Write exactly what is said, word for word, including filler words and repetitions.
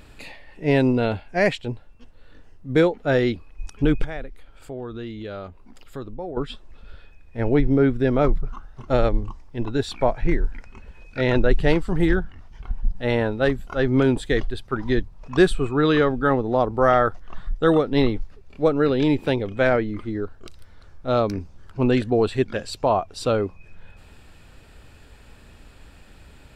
in uh, Ashton built a new paddock for the uh, for the boars, and we've moved them over um, into this spot here. And they came from here, and they've they've moonscaped this pretty good. This was really overgrown with a lot of briar. There wasn't any wasn't really anything of value here um, when these boys hit that spot. So